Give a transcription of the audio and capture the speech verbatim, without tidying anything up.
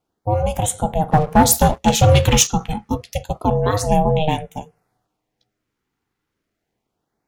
Un microscopio compuesto es un microscopio óptico con más de un lente.